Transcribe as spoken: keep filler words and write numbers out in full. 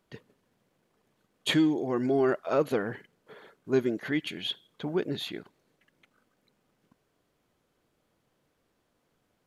two or more other living creatures to witness you.